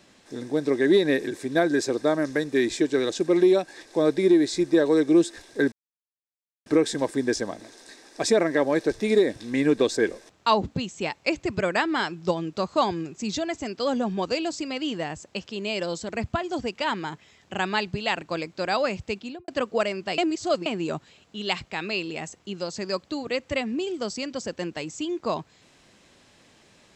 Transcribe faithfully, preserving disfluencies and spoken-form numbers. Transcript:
el encuentro que viene, el final del certamen veinte dieciocho de la Superliga, cuando Tigre visite a Godoy Cruz el próximo fin de semana. Así arrancamos. Esto es Tigre, minuto cero. Auspicia este programa Donto Home, sillones en todos los modelos y medidas, esquineros, respaldos de cama, Ramal Pilar, Colectora Oeste, kilómetro cuarenta y medio, y Las Camelias, y doce de octubre, tres mil doscientos setenta y cinco.